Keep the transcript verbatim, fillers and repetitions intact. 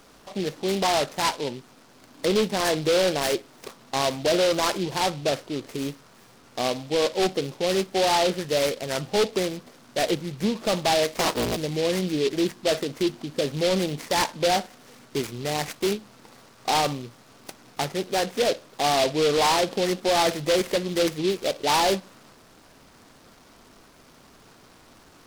in the Swing By Our chat room anytime, day or night, um, whether or not you have Best Blue Teeth. Um, we're open twenty-four hours a day, and I'm hoping that if you do come by our chat room in the morning, you at least brush your teeth, because morning chat breath is nasty. Um, I think that's it. Uh, we're live twenty-four hours a day, seven days a week at live